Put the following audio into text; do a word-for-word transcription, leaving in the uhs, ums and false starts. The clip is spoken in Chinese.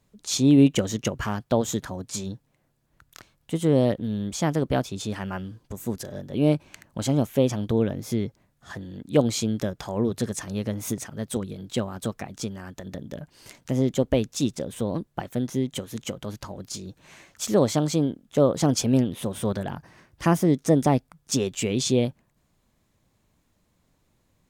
其余 百分之九十九 都是投机。就觉得嗯，下这个标题其实还蛮不负责任的，因为我相信有非常多人是很用心的投入这个产业跟市场，在做研究啊、做改进啊等等的，但是就被记者说 百分之九十九 都是投机。其实我相信，就像前面所说的啦，他是正在解决一些